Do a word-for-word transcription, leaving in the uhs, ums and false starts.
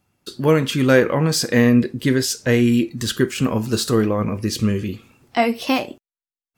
Why don't you lay it on us and give us a description of the storyline of this movie? Okay.